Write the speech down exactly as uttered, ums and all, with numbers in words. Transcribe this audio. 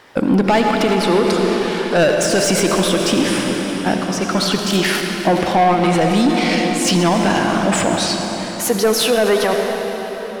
Euh, ne pas écouter les autres, euh, sauf si c'est constructif. Euh, quand c'est constructif, on prend les avis, sinon bah, on fonce. C'est bien sûr avec un